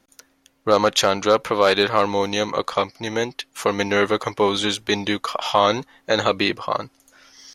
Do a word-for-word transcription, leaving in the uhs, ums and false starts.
Ramachandra provided harmonium accompaniment for Minerva composers Bindu Khan and Habib Khan.